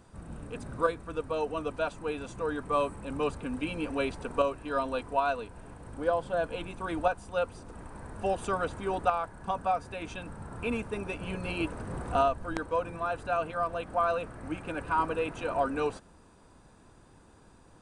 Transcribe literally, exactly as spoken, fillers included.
It's great for the boat, one of the best ways to store your boat and most convenient ways to boat here on Lake Wylie. We also have eighty-three wet slips, full service fuel dock, pump out station, anything that you need uh, for your boating lifestyle here on Lake Wylie, we can accommodate you. Our no